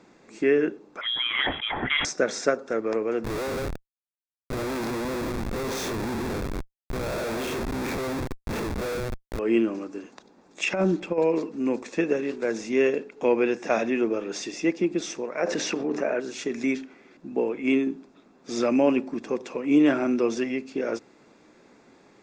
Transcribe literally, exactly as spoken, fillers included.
که پنجاه درصد در برابر دو این آمده. چند تا نکته در این قضیه قابل تحلیل و بررسی است. یکی که سرعت سقوط ارزش لیر با این زمان کوتاه تا این اندازه یکی از